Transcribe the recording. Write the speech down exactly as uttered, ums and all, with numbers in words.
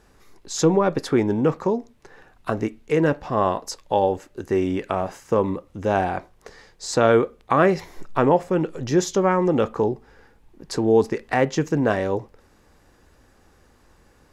Somewhere between the knuckle and the inner part of the uh, thumb there. So I, I'm often just around the knuckle towards the edge of the nail,